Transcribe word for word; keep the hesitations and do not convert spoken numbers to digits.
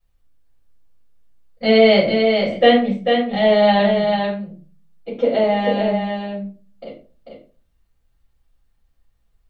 آه آه استني استني آم، آم ك- ك- آم، آم،